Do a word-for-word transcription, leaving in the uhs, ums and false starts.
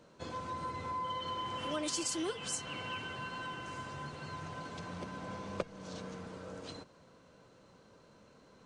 You want to shoot some hoops?